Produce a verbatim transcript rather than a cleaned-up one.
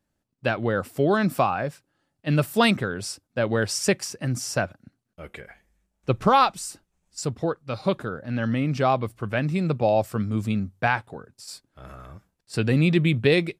that wear four and five, and the flankers that wear six and seven. Okay. The props support the hooker in their main job of preventing the ball from moving backwards. Uh-huh. So they need to be big